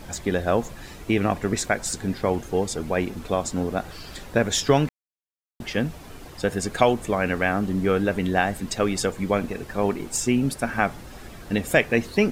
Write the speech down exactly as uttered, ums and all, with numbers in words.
vascular health, even after risk factors are controlled for, so weight and class and all of that. They have a strong function. So if there's a cold flying around and you're living life and tell yourself you won't get the cold, it seems to have an effect. They think